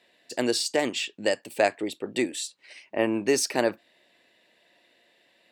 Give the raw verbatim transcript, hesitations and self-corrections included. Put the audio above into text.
and the stench that the factories produced. And this kind of